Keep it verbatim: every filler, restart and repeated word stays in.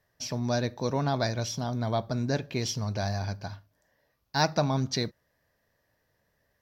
સોમવારે કોરોના વાયરસના નવા પંદર કેસ નોંધાયા હતા. આ તમામ ચેપ